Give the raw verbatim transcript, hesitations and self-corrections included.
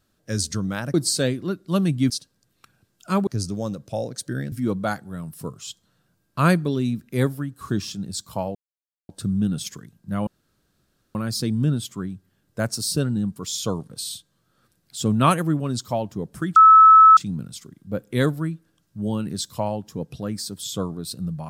as dramatic. I would say, let, let me give, I would, because the one that Paul experienced. Give you a background first. I believe every Christian is called to ministry. Now, when I say ministry, that's a synonym for service. So not everyone is called to a preaching ministry, but everyone is called to a place of service in the body.